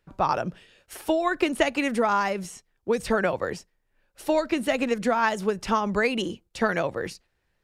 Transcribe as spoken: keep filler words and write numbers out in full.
bottom. Four consecutive drives with turnovers. Four consecutive drives with Tom Brady turnovers.